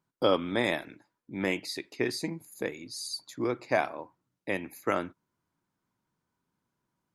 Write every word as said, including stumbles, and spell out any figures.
A man makes a kissing face to a cow in front